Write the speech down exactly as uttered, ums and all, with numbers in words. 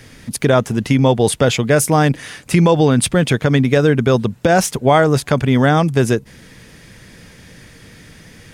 Let's get out to the T-Mobile special guest line. T-Mobile and Sprint are coming together to build the best wireless company around. Visit